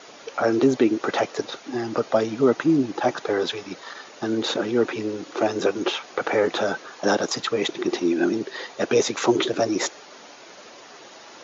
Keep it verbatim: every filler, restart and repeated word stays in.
Ireland is being protected, um, but by European taxpayers really, and our European friends aren't prepared to allow that situation to continue. I mean, a basic function of any